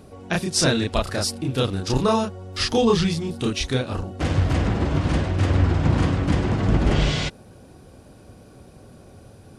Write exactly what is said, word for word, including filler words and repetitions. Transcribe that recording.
Официальный подкаст интернет-журнала школа жизни точка ру.